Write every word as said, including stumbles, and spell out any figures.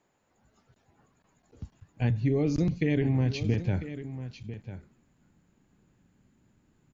And he wasn't faring much better.